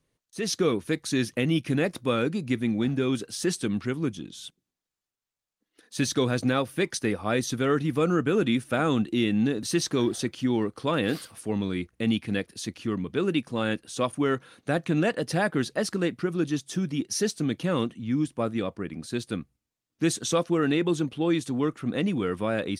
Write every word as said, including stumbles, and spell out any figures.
Cisco fixes AnyConnect bug giving Windows system privileges. Cisco has now fixed a high-severity vulnerability found in Cisco Secure Client, formerly AnyConnect Secure Mobility Client, software that can let attackers escalate privileges to the system account used by the operating system. This software enables employees to work from anywhere via a